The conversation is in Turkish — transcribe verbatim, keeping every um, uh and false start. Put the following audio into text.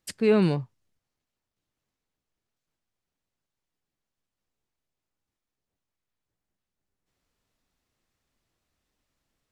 Çıkıyor mu?